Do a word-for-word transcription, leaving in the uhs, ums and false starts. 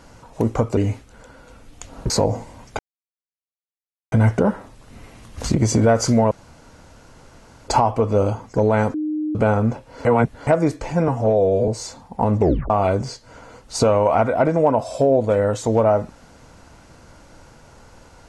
we put the pixel connector. So you can see that's more top of the, the lamp bend. And I have these pinholes on both sides, so I, I didn't want a hole there, so what I've